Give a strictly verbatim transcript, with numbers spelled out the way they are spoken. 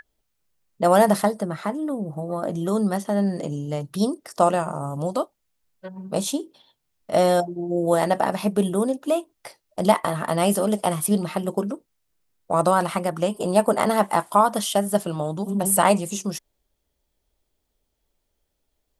لو انا دخلت محل وهو اللون مثلا البينك طالع موضة، مم. ماشي، آه وانا بقى بحب اللون البلاك، لا انا أنا عايزه اقول لك انا هسيب المحل كله وادور على حاجه بلاك، ان يكن انا هبقى قاعده الشاذه في الموضوع، بس عادي مفيش مشكله.